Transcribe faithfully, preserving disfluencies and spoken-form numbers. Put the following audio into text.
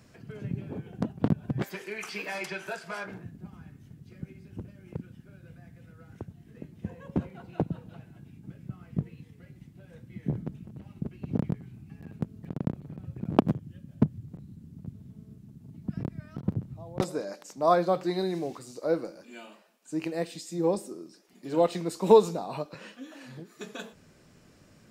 To Uchi agent, this moment in time, Cherries and Berries was further back in the run. Then came Beauty to win. Midnight Beast, French Perfume, On Bijou, and Go Go Go. How was that? Now he's not doing it anymore because it's over. Yeah. So he can actually see horses. He's watching the scores now.